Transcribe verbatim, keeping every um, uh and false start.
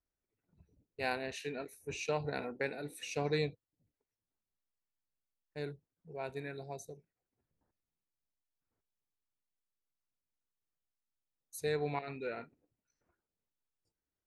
يعني عشرين ألف في الشهر، يعني أربعين ألف في الشهرين. حلو. وبعدين ايه اللي حصل؟ سايبه ما عنده يعني.